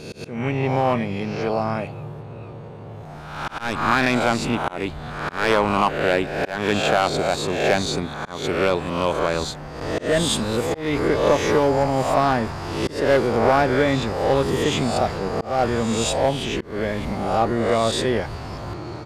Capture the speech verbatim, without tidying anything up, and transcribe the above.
Some windy morning in July. Hi, my name's Anthony Parry. I own and operate the angling charter vessel Jensen out of Rhyl in North Wales. Jensen is a fully equipped offshore one oh five, fitted out with a wide range of quality fishing tackle provided under a sponsorship arrangement with Abu Garcia.